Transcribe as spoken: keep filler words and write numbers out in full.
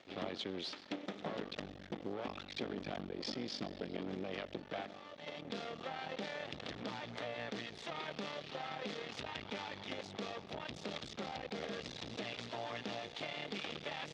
Advisors are rocked every time they see something, and then they have to back. My favorite cyber flyers, I got you spoke one subscribers. Thanks for the candy.